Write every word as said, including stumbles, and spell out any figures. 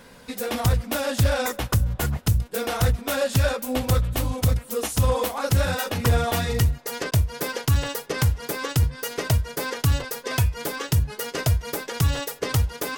دمعك ما جاب دمعك ما جاب ومكتوبك في الصور عذاب يا عين.